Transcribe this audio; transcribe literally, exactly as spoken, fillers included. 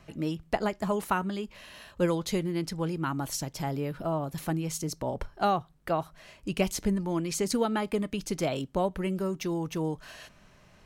Like me, but like the whole family, we're all turning into woolly mammoths, I tell you. Oh, the funniest is Bob. Oh, God. He gets up in the morning, he says, who am I going to be today? Bob, Ringo, George, or...